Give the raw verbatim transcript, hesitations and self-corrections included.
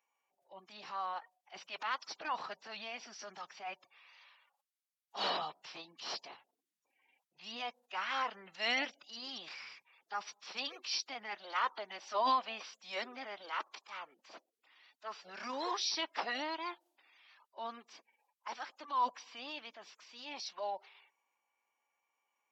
Und ich habe ein Gebet gesprochen zu Jesus und habe gesagt, oh, Pfingsten, wie gern würde ich das Pfingsten erleben, so wie es die Jünger erlebt haben. Das Rauschen hören und einfach mal sehen, wie das war, wo